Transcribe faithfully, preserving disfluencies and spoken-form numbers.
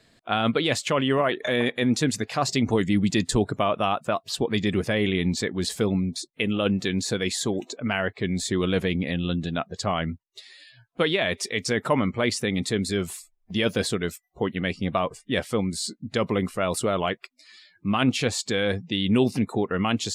Um, but yes, Charlie, you're right. Uh, in terms of the casting point of view, we did talk about that. That's what they did with Aliens. It was filmed in London, so they sought Americans who were living in London at the time. But yeah, it's, it's a commonplace thing in terms of the other sort of point you're making about, yeah, films doubling for elsewhere, like Manchester, the northern quarter of Manchester